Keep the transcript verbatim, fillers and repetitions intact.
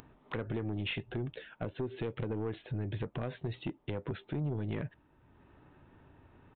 проблему нищеты, отсутствие продовольственной безопасности и опустынивания